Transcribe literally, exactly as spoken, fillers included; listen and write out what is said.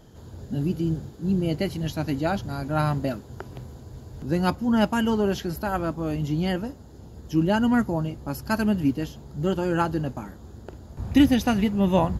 në vitin një mijë e tetëqind e shtatëdhjetë e gjashtë nga Graham Bell. Dhe nga puna e pa lodhur e shkencëtarëve apo inxhinierëve, Giuliano Marconi, pas katërmbëdhjetë vitesh, ndërtoi radion e parë. tridhjetë e shtatë vjet më vonë,